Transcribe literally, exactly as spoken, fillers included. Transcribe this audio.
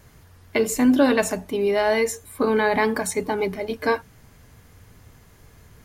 El centro de las actividades fue una gran caseta metálica.